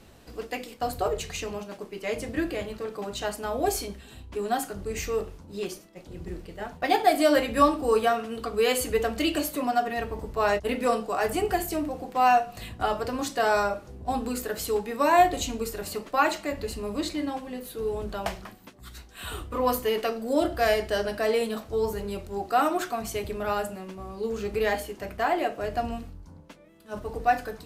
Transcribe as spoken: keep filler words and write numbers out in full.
Вот таких толстовочек еще можно купить, а эти брюки, они только вот сейчас на осень, и у нас как бы еще есть такие брюки, да. Понятное дело, ребенку, я, ну, как бы я себе там три костюма, например, покупаю, ребенку один костюм покупаю, а, потому что он быстро все убивает, очень быстро все пачкает, то есть мы вышли на улицу, он там... Просто это горка, это на коленях ползание по камушкам всяким разным, лужи, грязь и так далее, поэтому покупать какие